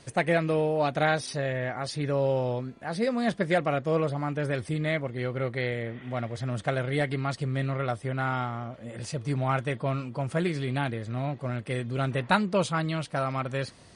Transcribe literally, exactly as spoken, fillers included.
está quedando atrás eh, ha sido ha sido muy especial para todos los amantes del cine, porque yo creo que, bueno, pues en Euskal Herria quien más quien menos relaciona el séptimo arte con, con Félix Linares, ¿no? Con el que durante tantos años cada martes